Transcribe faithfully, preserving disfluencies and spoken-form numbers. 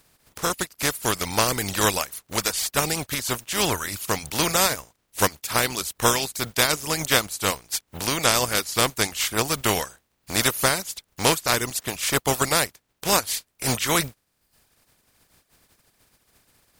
Perfect gift for the mom in your life with a stunning piece of jewelry from Blue Nile. From timeless pearls to dazzling gemstones, Blue Nile has something she'll adore. Need it fast? Most items can ship overnight. Plus, enjoy